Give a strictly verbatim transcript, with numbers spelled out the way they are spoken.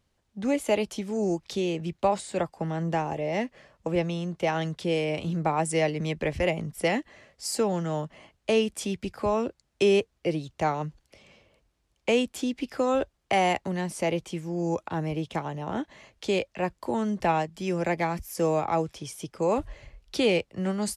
Due serie tivù che vi posso raccomandare, ovviamente anche in base alle mie preferenze, sono Atypical e Rita. Atypical è una serie tivù americana che racconta di un ragazzo autistico che, nonostante